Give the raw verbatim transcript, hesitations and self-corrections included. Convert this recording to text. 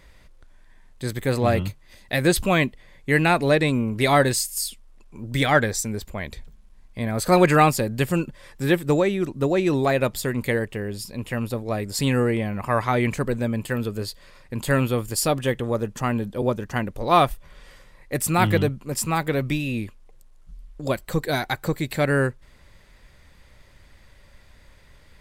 Just because, like, mm-hmm. at this point, you're not letting the artists be artists in this point. You know, it's kind of what Jerron said. Different, the diff- the way you the way you light up certain characters in terms of like the scenery and how, how you interpret them in terms of this, in terms of the subject of what they're trying to or what they're trying to pull off. It's not mm-hmm. gonna it's not gonna be what cook uh, a cookie cutter.